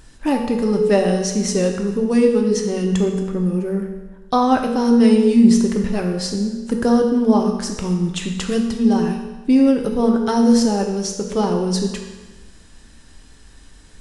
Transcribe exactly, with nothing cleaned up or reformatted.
Practical affairs, he said, with a wave of his hand toward the promoter, are, if I may use the comparison, the garden walks upon which we tread through life, viewing upon either side of us the flowers which